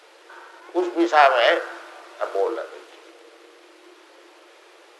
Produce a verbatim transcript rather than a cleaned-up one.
उस विषय में बोल रहे।